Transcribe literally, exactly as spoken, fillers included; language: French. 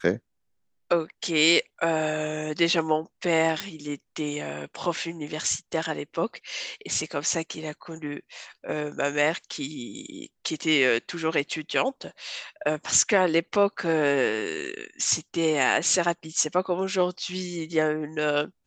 Prêt? Ok. Euh, déjà, mon père, il était euh, prof universitaire à l'époque, et c'est comme ça qu'il a connu euh, ma mère qui, qui était euh, toujours étudiante, Euh, parce qu'à l'époque, euh, c'était assez rapide. C'est pas comme aujourd'hui, il y a une,